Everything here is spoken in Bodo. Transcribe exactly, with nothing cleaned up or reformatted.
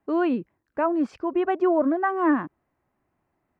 ओइ, गावनि सिखौ बेबायदि अरनो नाङा।